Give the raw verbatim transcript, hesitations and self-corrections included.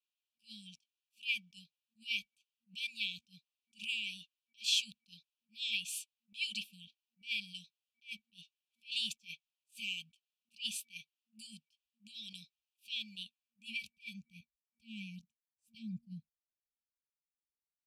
cold, freddo, wet, bagnato, dry, asciutto, nice, beautiful, bello, happy, felice, sad, triste, good, buono, funny, divertente, tired, stanco.